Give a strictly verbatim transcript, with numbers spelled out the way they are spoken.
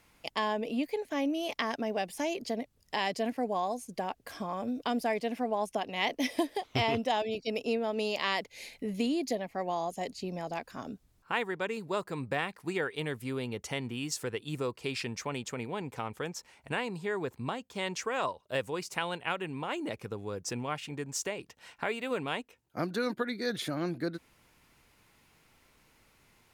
Um, you can find me at my website, Jen uh, jennifer walls dot com. I'm sorry, jennifer walls dot net. And, um, you can email me at the jennifer walls at gmail dot com. Hi, everybody. Welcome back. We are interviewing attendees for the eVocation twenty twenty-one conference, and I am here with Mike Cantrell, a voice talent out in my neck of the woods in Washington State. How are you doing, Mike? I'm doing pretty good, Sean. Good to